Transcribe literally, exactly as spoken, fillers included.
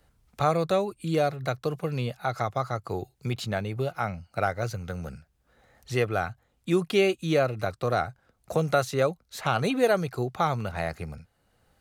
भारतआव E R डाक्टरफोरनि आखा-फाखाखौ मिथिनानैबो आं रागा जोंदोंमोन, जेब्ला इउ के इ आर डाक्टरा घन्टासेआव सानै बेरामिखौ फाहामनो हायाखैमोन!